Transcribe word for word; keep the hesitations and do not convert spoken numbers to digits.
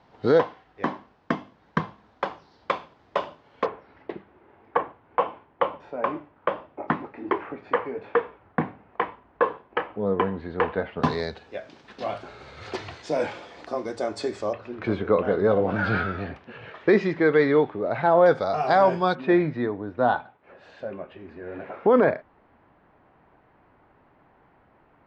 Is it? Yeah. So, that's looking pretty good. Well, the rings is all definitely in. Yeah, right. So, can't go down too far. Because we've got to get the other one in. Yeah. This is going to be the awkward one. However, oh, how no, much no. easier was that? So much easier, isn't it? Wasn't it?